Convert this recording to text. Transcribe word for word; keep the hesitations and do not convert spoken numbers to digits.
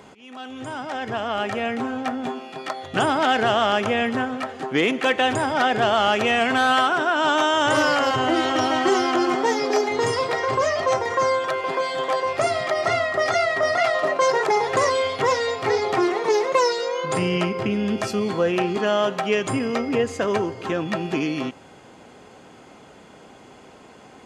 శ్రీమన్నారాయణ నారాయణ వెంకట నారాయణ దీపించు వైరాగ్య దివ్య సౌఖ్యం ది